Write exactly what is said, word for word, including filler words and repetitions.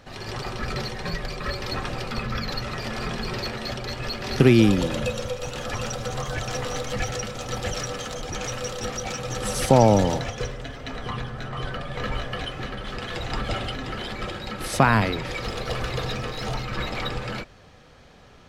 three, four, five,